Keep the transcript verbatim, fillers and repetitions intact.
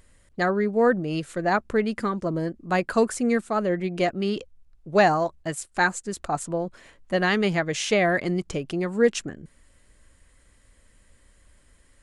Now reward me for that pretty compliment by coaxing your father to get me well as fast as possible, that I may have a share in the taking of Richmond."